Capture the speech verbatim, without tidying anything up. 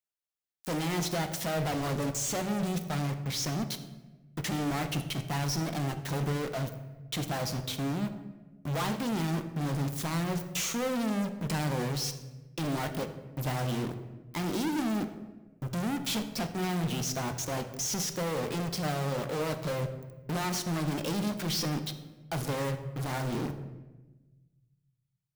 The NASDAQ fell by more than seventy-five percent between March of two thousand and October of two thousand two, wiping out more than five trillion dollars in market value. And even blue chip technology stocks like Cisco or Intel or Oracle lost more than eighty percent of their value.